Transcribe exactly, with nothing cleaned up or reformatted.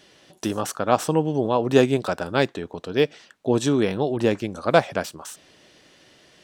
っていますから、その部分は売上原価ではないということで、ごじゅうえんを売上原価から減らします。